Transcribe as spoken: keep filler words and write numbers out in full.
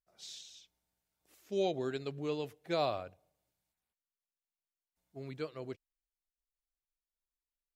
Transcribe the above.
us forward in the will of God when we don't know which.